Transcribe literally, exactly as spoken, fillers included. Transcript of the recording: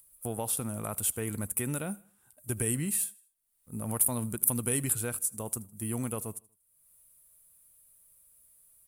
volwassenen laten spelen met kinderen, de baby's. En dan wordt van de, van de baby gezegd dat de, de jongen dat dat